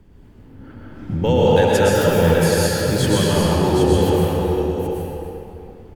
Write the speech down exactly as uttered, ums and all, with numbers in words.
Ball enter for net. This one na goal.